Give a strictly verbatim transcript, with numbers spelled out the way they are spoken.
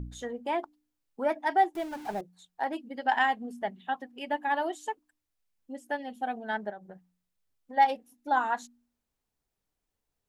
الشركات، ويا اتقبلت يا ما اتقبلتش، اديك بتبقى قاعد مستني حاطط ايدك على وشك مستني الفرج من عند ربنا. لا تطلع عشرة